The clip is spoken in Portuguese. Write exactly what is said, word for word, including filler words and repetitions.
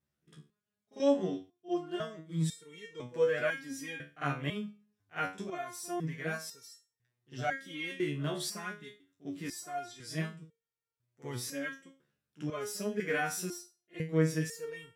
Como o não instruído poderá dizer amém à tua ação de graças, já que ele não sabe o que estás dizendo? Por certo, tua ação de graças é coisa excelente.